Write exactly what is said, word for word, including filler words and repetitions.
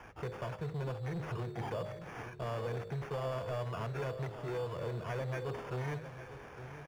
Jetzt hast du es mir nach Wien zurückgeschafft, äh, weil ich bin zwar, ähm, Andi hat mich hier in aller Herrgottsfrüh